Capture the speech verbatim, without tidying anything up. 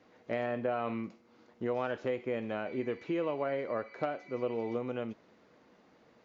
And um, you'll want to take and uh, either peel away or cut the little aluminum